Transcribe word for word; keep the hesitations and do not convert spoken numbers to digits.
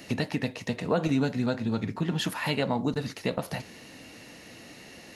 تك تك تك واجري واجري واجري واجري، كل ما اشوف حاجه موجوده في الكتاب افتح